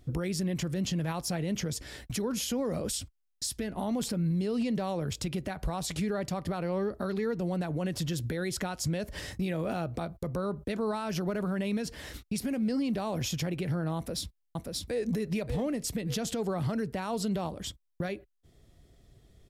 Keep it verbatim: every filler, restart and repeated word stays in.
brazen intervention of outside interests. George Soros spent almost a million dollars to get that prosecutor I talked about earlier, the one that wanted to just bury Scott Smith, you know, uh, Biberaj or whatever her name is. He spent a million dollars to try to get her in office. Office. The, the opponent spent just over a hundred thousand dollars, right?